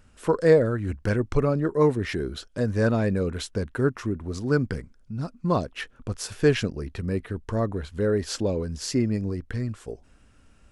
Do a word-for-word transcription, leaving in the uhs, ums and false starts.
For air, you'd better put on your overshoes, and then I noticed that Gertrude was limping, not much, but sufficiently to make her progress very slow and seemingly painful.